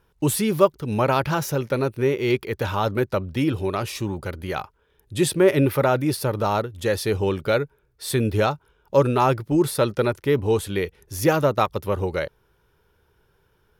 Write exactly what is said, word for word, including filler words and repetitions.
اسی وقت مراٹھا سلطنت نے ایک اتحاد میں تبدیل ہونا شروع کر دیا جس میں انفرادی سردار جیسے ہولکر، سندھیا اور ناگپور سلطنت کے بھوسلے زیادہ طاقتور ہو گئے۔